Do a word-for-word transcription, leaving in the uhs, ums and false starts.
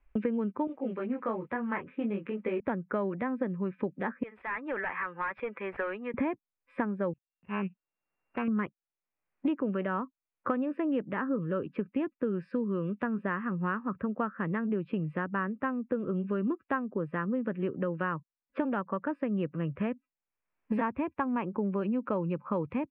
về nguồn cung cùng với nhu cầu tăng mạnh khi nền kinh tế toàn cầu đang dần hồi phục đã khiến giá nhiều loại hàng hóa trên thế giới như thép, xăng dầu, than tăng mạnh. Đi cùng với đó, có những doanh nghiệp đã hưởng lợi trực tiếp từ xu hướng tăng giá hàng hóa hoặc thông qua khả năng điều chỉnh giá bán tăng tương ứng với mức tăng của giá nguyên vật liệu đầu vào, trong đó có các doanh nghiệp ngành thép. Giá thép tăng mạnh cùng với nhu cầu nhập khẩu thép